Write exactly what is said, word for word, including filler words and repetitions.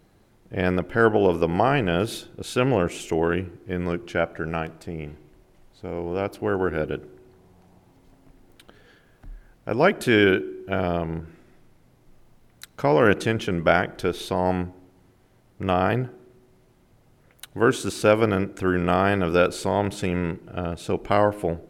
And the parable of the minas, a similar story in Luke chapter nineteen. So that's where we're headed. I'd like to um, call our attention back to Psalm nine. Verses seven and through nine of that psalm seem uh, so powerful.